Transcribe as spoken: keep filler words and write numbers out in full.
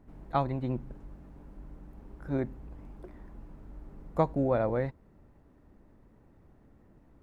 เอาจริงๆคือก็กลัวแหละเว้ย